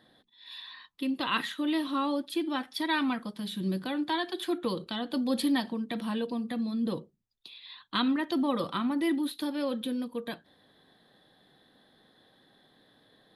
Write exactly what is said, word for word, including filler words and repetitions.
কিন্তু আসলে হওয়া উচিত বাচ্চারা আমার কথা শুনবে, কারণ তারা তো ছোট, তারা তো বোঝে না কোনটা ভালো কোনটা মন্দ। আমরা তো বড়, আমাদের বুঝতে হবে ওর জন্য কোটা।